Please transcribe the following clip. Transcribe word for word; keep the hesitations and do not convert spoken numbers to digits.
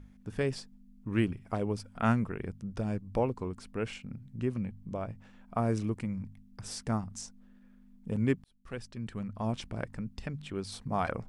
The face, really, I was angry at the diabolical expression given it by eyes looking askance, and lips pressed into an arch by a contemptuous smile.